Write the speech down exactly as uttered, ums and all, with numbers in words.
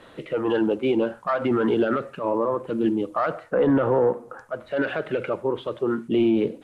من المدينة قادما إلى مكة ومررت بالميقات فإنه قد سنحت لك فرصة